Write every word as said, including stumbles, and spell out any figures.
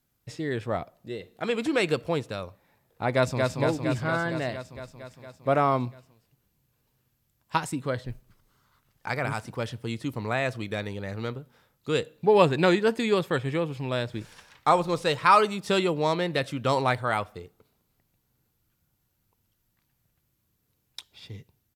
Serious route. Yeah. I mean, but you made good points though. I got some got some, got some behind that. But um, hot seat question. I got a hot seat question for you too from last week that I didn't ask. Remember? Good. What was it? No, let's do yours first because yours was from last week. I was gonna say, how did you tell your woman that you don't like her outfit? Shit.